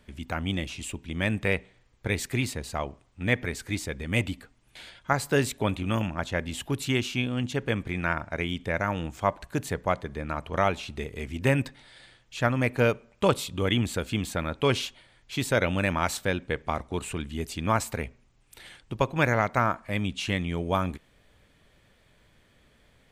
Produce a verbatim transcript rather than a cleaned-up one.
vitamine și suplimente prescrise sau neprescrise de medic? Astăzi continuăm acea discuție și începem prin a reitera un fapt cât se poate de natural și de evident, și anume că toți dorim să fim sănătoși și să rămânem astfel pe parcursul vieții noastre. După cum relata Amy Chen Yu Wang,